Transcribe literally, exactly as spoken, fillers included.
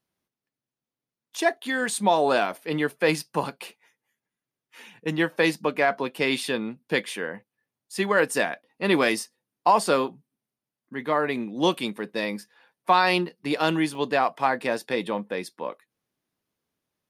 check your small f in your Facebook, in your Facebook application picture. See where it's at. Anyways, also regarding looking for things, find the Unreasonable Doubt podcast page on Facebook.